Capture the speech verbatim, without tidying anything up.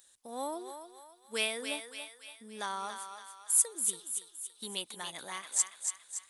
All will love Susie, he made them out at last.